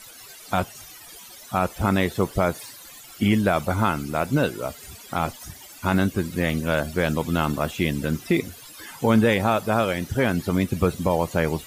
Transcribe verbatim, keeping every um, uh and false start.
att, att han är så pass illa behandlad nu att, att han inte längre vänder den andra kinden till. Och det här, det här är en trend som inte bara säger hos